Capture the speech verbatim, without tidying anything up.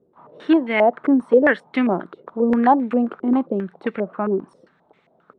He that considers too much will not bring anything to performance.